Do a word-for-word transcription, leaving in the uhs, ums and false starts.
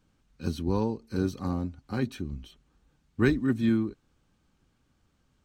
as well as on iTunes. Rate, review,